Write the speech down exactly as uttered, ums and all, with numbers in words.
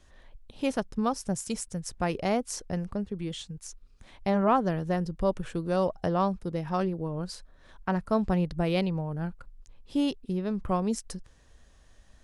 His utmost assistance by ads and contributions, and rather than the Pope should go along to the holy wars, unaccompanied by any monarch, he even promised